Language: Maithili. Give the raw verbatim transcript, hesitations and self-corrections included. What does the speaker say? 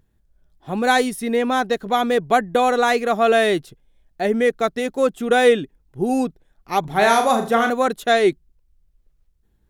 हमरा ई सिनेमा देखबामे बड्ड डर लागि रहल अछि। एहिमे कतेको चुड़ैल, भूत आ भयावह जानवर छैक।